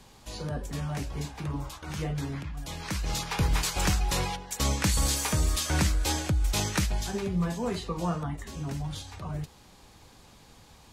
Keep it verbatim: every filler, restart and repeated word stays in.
so that they're like, they feel genuine. I mean, my voice, for one, like, you know, most artists.